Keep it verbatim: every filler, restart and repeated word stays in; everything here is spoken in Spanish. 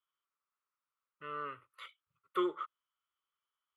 Mm, ¿tú